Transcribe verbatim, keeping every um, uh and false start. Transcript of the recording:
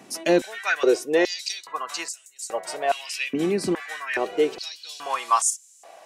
えー、今回もですね、K-